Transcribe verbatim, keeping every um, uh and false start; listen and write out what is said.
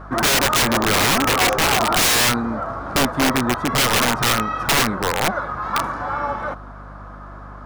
그런 뒤에도 이제 뒷발 가는 상황이고요.